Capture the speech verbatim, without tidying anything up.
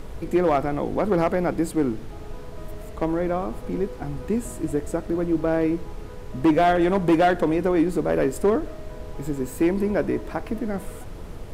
Tail water now. What will happen that this will come right off, peel it, and this is exactly when you buy Big R, you know Big R tomato we used to buy at the store. This is the same thing that they pack it in a